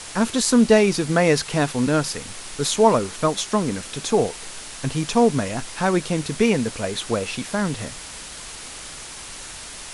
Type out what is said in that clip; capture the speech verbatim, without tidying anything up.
After some days of Maya's careful nursing, the swallow felt strong enough to talk, and he told Maya how he came to be in the place where she found him.